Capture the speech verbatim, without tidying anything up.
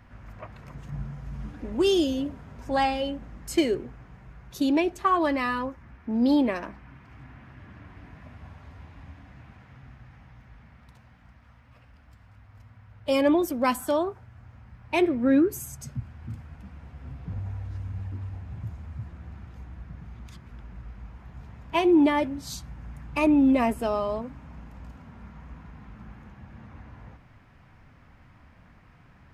We play too. Kimetawa now, Mina. Animals rustle and roost. And nudge and nuzzle.